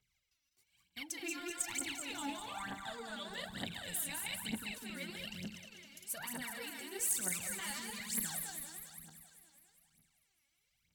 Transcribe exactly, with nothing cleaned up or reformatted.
And to be honest, I think we all are a little bit like this, guys. Really? So as I read through this story, imagine yourself